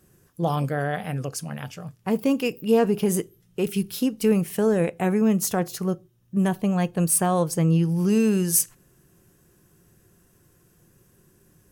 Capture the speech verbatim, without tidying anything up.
longer and looks more natural. I think, it, yeah, because if you keep doing filler, everyone starts to look nothing like themselves and you lose